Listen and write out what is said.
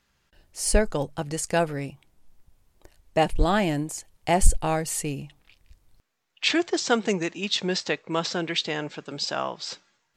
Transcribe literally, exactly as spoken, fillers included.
Circle of Discovery. Beth Lyons, S R C. Truth is something that each mystic must understand for themselves.